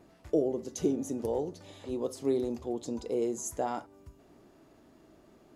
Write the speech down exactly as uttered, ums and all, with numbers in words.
all of the teams involved. What's really important is that